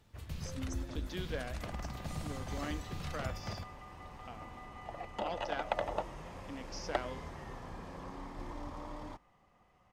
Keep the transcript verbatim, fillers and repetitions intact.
To do that, we're going to press uh, Alt F in Excel